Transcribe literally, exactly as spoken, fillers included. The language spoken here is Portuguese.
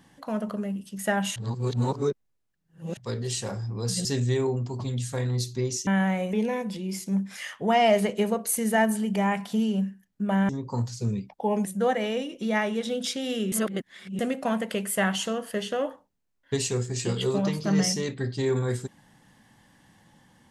Conta como é que, que você acha. Não vou, não vou, pode deixar. Você vê um pouquinho de Final Space Ai, combinadíssimo. Wesley, eu vou precisar desligar aqui, mas e me conta também. como adorei. E aí a gente. Você me conta o que que você achou, fechou? Fechou, fechou. Eu te Eu conto tenho que também. descer porque o meu iFood